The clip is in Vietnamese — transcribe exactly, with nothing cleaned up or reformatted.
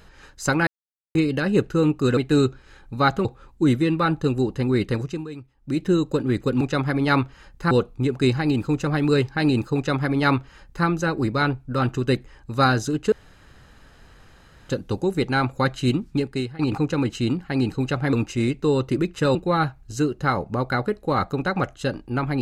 Sáng nay, nghị đã hiệp thương cử đầu tư và thông Ủy viên Ban Thường vụ Thành ủy Thành phố Hồ Chí Minh, Bí thư Quận ủy quận một trăm hai mươi lăm, tham một nhiệm kỳ hai nghìn không trăm hai mươi đến hai nghìn không trăm hai mươi lăm, tham gia Ủy ban, Đoàn Chủ tịch và giữ chức Trận Tổ quốc Việt Nam khóa chín, nhiệm kỳ hai nghìn không trăm mười chín đến hai nghìn không trăm hai mươi. Đồng chí Tô Thị Bích Châu hôm qua dự thảo báo cáo kết quả công tác mặt trận năm hai nghìn